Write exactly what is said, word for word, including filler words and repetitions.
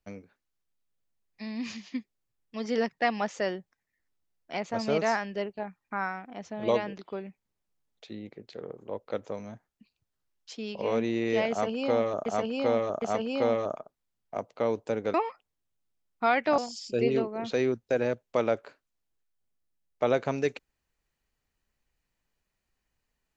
अंग। हम्म, मुझे लगता है मसल। ऐसा मेरा मसल्स। अंदर का। हाँ, ऐसा मेरा लॉक। अंदर। ठीक है चलो लॉक करता हूँ मैं। ठीक है। और ये क्या ये सही आपका है? ये सही आपका है? ये सही आपका है? आपका उत्तर गलत। क्यों? हर्ट हो? सही। दिल होगा। सही उत्तर है पलक। पलक हम देख